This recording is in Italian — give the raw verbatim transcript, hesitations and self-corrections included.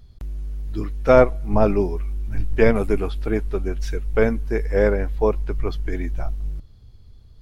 Durtar Malur, nel pieno dello stretto del Serpente, era in forte prosperità.